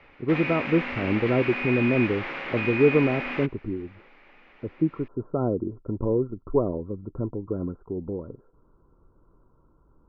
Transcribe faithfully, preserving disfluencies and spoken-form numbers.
It was about this time that I became a member of the Rivermouth Centipedes, a secret society composed of twelve of the Temple Grammar School boys.